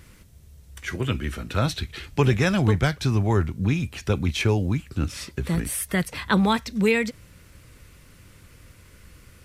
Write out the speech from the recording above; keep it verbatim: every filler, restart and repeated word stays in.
Which wouldn't be fantastic. But again, are we back to the word weak, that we show weakness? If that's, we... that's, and what, where...